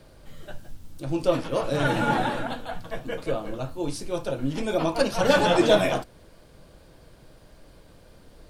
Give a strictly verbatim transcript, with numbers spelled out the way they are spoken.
いや本当なんですよ、えー、今日はあの落語一席終わったら右目が真っ赤に腫れ上がってんじゃないか